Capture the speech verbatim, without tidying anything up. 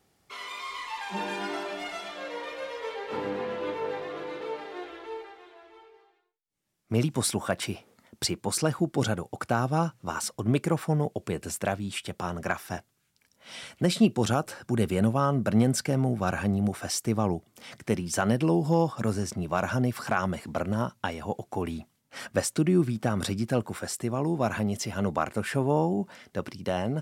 Milí posluchači, při poslechu pořadu Oktáva vás od mikrofonu opět zdraví Štěpán Grafe. Dnešní pořad bude věnován brněnskému varhannímu festivalu, který zanedlouho rozezní varhany v chrámech Brna a jeho okolí. Ve studiu vítám ředitelku festivalu, varhanici Hanu Bartošovou. Dobrý den.